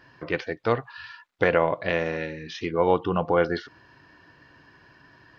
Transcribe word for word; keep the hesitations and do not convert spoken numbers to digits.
cualquier sector, pero eh, si luego tú no puedes disfrutar